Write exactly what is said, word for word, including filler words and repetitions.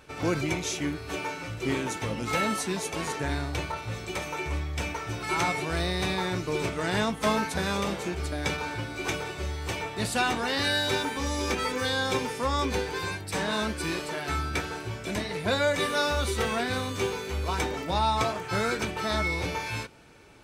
would he shoot his brothers and sisters down. I've rambled around from town to town. Yes, I've rambled around from town to town, and they herded us around like a wild herd of cattle.